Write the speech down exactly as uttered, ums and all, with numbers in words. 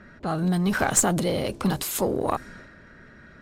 av människa så hade det kunnat få